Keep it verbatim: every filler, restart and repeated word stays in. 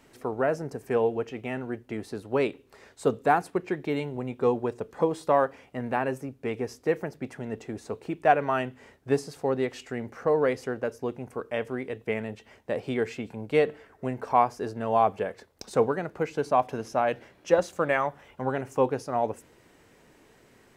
for resin to fill, which again reduces weight. So that's what you're getting when you go with the ProStar, and that is the biggest difference between the two. So keep that in mind. This is for the extreme pro racer that's looking for every advantage that he or she can get when cost is no object. So we're going to push this off to the side just for now, and we're going to focus on all the